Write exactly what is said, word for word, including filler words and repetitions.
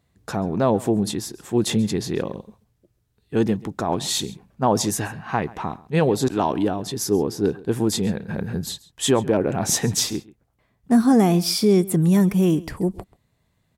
刊物。那我父母其实父亲其实有有点不高兴，那我其实很害怕，因为我是老幺，其实我是对父亲很很很希望不要让他生气。那后来是怎么样可以突破？